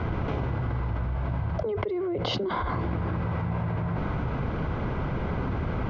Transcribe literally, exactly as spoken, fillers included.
непривычно